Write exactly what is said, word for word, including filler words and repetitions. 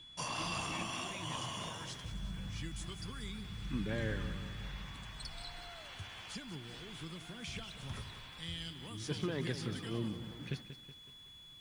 Shoots the three. There. Timberwolves with a fresh shot clock. And Russell this man gets his own.